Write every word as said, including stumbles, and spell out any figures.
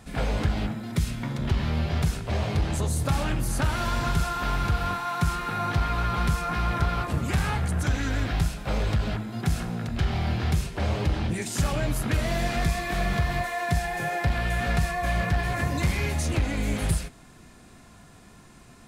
Zostałem sam jak ty. Nie chciałem zmienić nic.